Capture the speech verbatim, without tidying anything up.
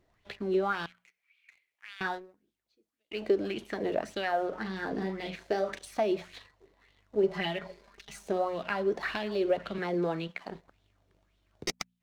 helping you out, um, she's a very good listener as well, and, and I felt safe with her. So I would highly recommend Monica.